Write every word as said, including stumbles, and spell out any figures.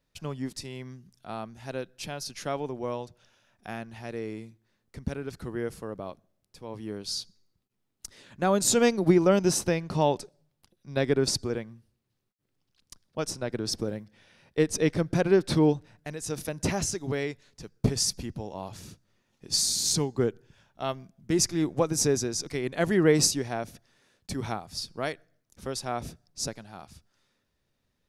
national youth team, um, had a chance to travel the world, and had a competitive career for about twelve years. Now in swimming, we learned this thing called negative splitting. What's negative splitting? It's a competitive tool, and it's a fantastic way to piss people off. It's so good. Um, basically, what this is is, okay, in every race you have two halves, right? First half, second half.